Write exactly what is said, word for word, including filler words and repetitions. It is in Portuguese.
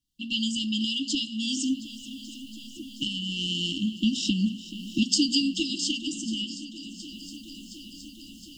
Parabenizar melhor, eu te aviso. É, enfim, e te digo que eu achei desse jeito.